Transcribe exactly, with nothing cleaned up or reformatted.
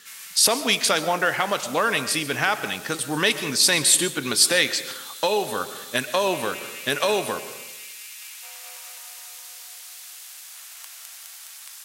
Some weeks I wonder how much learning's even happening because we're making the same stupid mistakes over and over and over.